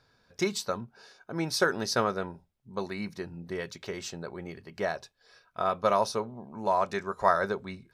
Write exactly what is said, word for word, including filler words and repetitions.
teach them. I mean, certainly some of them believed in the education that we needed to get, uh, but also law did require that we